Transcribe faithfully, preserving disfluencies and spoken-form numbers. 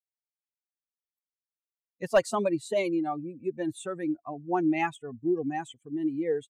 It's like somebody saying, you know, you, you've been serving a one master, a brutal master for many years,